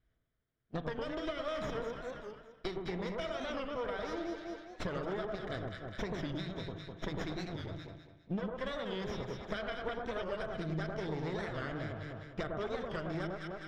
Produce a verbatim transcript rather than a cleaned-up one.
No tengan miedo de eso. El que meta la mano por ahí, se lo voy a picar. Sencillito, sencillito. No crean eso. Cada cual que haga la actividad que le dé la gana. Que apoye al candidato.